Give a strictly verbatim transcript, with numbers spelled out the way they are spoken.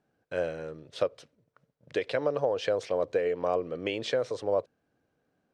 Eh, så att det kan man ha en känsla av att det är i Malmö. Min känsla som har varit